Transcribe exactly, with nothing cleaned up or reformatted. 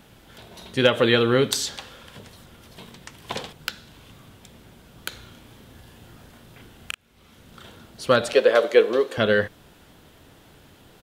Do that for the other roots. That's why it's good to have a good root cutter.